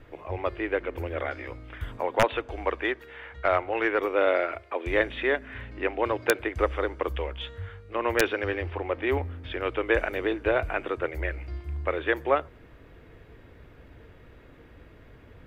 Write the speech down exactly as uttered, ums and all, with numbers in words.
al matí de Catalunya Ràdio, el qual s'ha convertit en un líder d'audiència i en un autèntic referent per tots, no només a nivell informatiu, sinó també a nivell d'entreteniment. Per exemple,